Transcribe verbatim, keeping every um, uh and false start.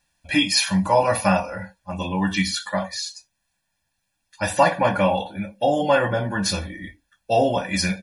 Peace from God our Father and the Lord Jesus Christ. I thank my God in all my remembrance of you, always in